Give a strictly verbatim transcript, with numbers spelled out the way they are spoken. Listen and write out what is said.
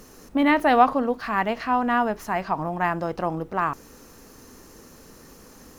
ไม่แน่ใจว่าคุณลูกค้าได้เข้าหน้าเว็บไซต์ของโรงแรมโดยตรงหรือเปล่า